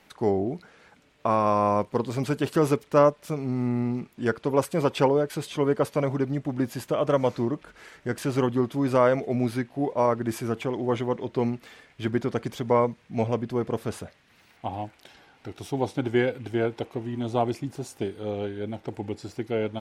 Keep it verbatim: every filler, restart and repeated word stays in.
A proto jsem se tě chtěl zeptat, jak to vlastně začalo, jak se z člověka stane hudební publicista a dramaturg, jak se zrodil tvůj zájem o muziku a kdy jsi začal uvažovat o tom, že by to taky třeba mohla být tvoje profese. Aha, tak to jsou vlastně dvě, dvě takové nezávislé cesty. Jednak ta publicistika, jednak